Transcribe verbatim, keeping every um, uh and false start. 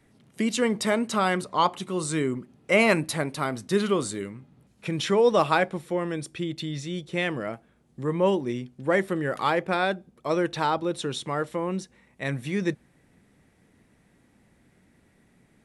Featuring ten times optical zoom and ten times digital zoom, control the high-performance P T Z camera remotely right from your iPad, other tablets or smartphones, and view the